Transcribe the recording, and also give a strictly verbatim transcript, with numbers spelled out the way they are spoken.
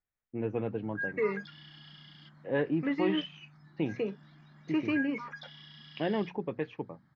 na zona das montanhas. Sim. Ah, e Mas depois, eu... sim, Sim. sim, Sim, sim. sim, diz. Ah, não, desculpa, peço desculpa.